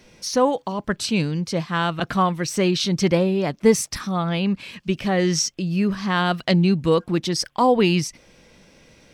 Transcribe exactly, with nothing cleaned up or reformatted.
So opportune to have a conversation today at this time because you have a new book, which is always